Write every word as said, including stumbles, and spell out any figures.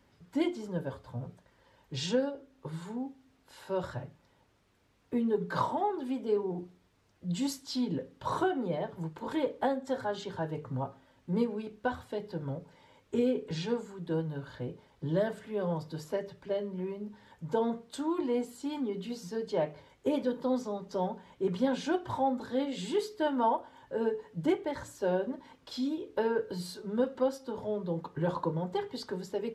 dès dix-neuf heures trente, je vous ferai une grande vidéo du style première. Vous pourrez interagir avec moi, mais oui, parfaitement. Et je vous donnerai l'influence de cette pleine lune dans tous les signes du zodiaque. Et de temps en temps, eh bien, je prendrai justement euh, des personnes qui euh, me posteront donc leurs commentaires, puisque vous savez